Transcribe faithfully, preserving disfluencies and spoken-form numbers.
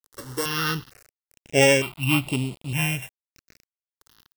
burn, and you can use